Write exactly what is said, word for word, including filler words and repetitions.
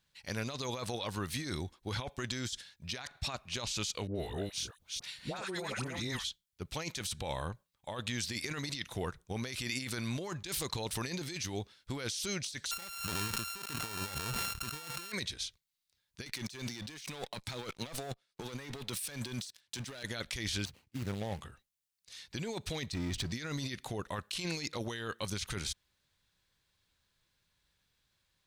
And another level of review will help reduce Jackpot Justice Awards. The plaintiff's bar argues the intermediate court will make it even more difficult for an individual who has sued successfully at the circuit court level to collect damages. They contend the additional appellate level will enable defendants to drag out cases even longer. The new appointees to the intermediate court are keenly aware of this criticism.